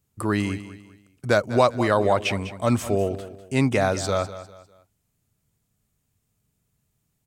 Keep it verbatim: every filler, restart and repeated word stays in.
agree that what we are watching unfold in Gaza